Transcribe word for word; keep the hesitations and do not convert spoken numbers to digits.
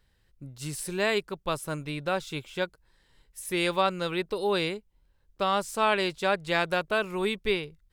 जिसलै इक पसंदीदा शिक्षक सेवानिवृत्त होए तां साढ़े चा जैदातर रोई पे।